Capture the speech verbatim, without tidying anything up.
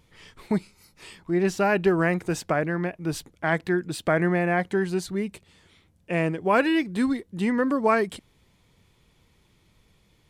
we we decided to rank the Spider-Man, the actor, the Spider-Man actors this week. And why did it do we? Do you remember why? It,